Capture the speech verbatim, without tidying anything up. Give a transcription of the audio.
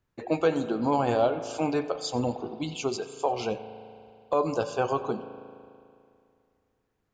Les Compagnies de Montréal, fondées par son oncle Louis-Joseph Forget, homme d'affaires reconnu.